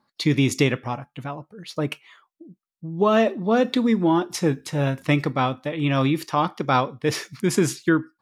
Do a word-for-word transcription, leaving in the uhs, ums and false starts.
to these data product developers? Like, what what do we want to to think about that? You know, you've talked about this. This is your